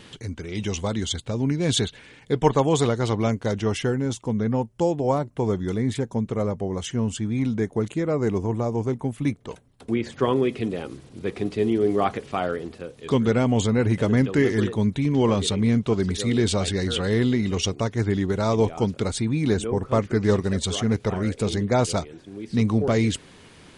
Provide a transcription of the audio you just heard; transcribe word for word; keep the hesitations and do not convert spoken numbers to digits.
entre ellos varios estadounidenses. El portavoz de la Casa Blanca, Josh Earnest, condenó todo acto de violencia contra la población civil de cualquiera de los dos lados del conflicto. Condenamos enérgicamente el continuo lanzamiento de misiles hacia Israel y los ataques deliberados contra civiles por parte de organizaciones terroristas en Gaza. Ningún país